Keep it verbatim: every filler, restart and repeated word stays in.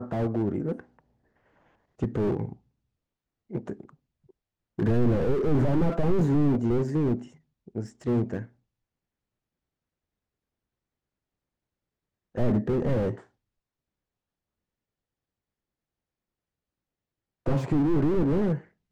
matar o gorila. Tipo, ganha, ele vai matar uns vinte, uns vinte, uns trinta. É, depende, é. Eu acho que o gorila, né?